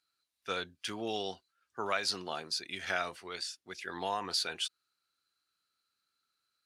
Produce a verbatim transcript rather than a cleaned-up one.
the dual horizon lines that you have with with your mom, essentially.